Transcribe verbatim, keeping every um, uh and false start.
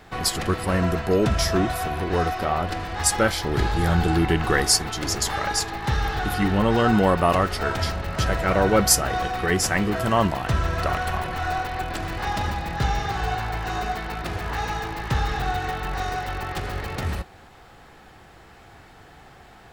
is to proclaim the bold truth of the Word of God, especially the undiluted grace of Jesus Christ. If you want to learn more about our church, check out our website at grace anglican online dot com.